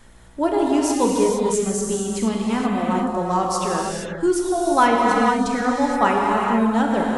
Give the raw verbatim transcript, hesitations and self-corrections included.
What a useful gift this must be to an animal like the lobster, whose whole life is one terrible fight after another.